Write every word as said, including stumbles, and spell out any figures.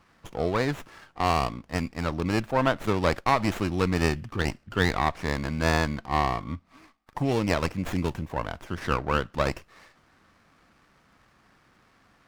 always, um, and in a limited format. So like obviously limited, great, great option, and then um, cool, and yeah, like in singleton formats for sure, where it like